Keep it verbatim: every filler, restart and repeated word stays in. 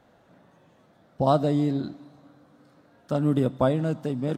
பாதையில் தன்னுடைய பயணத்தை மேற்